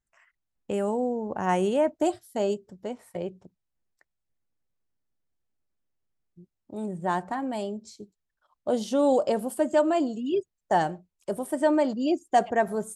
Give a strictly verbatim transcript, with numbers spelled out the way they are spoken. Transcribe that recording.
Eu, aí é perfeito, perfeito. Exatamente. Ô Ju, eu vou fazer uma lista, eu vou fazer uma lista para você